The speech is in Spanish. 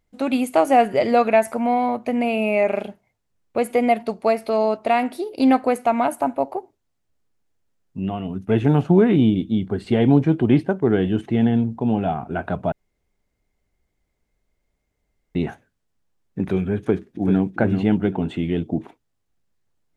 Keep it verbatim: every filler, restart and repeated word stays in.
turista, o sea, logras como tener, pues tener tu puesto tranqui y no cuesta más tampoco. No, no, el precio no sube y, y pues sí hay mucho turista, pero ellos tienen como la, la capacidad. Entonces, pues Pues uno casi uno, siempre consigue el cupo.